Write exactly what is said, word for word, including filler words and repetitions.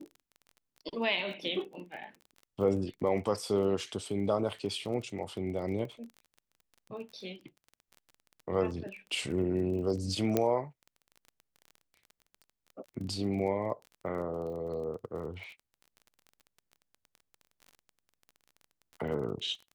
Ouais, ok. Bon, bah, Vas-y, bah, on passe, euh, je te fais une dernière question, tu m'en fais une dernière. ok. Vas-y, Après, je- tu, vas-y, dis-moi, dis-moi, euh, euh, euh,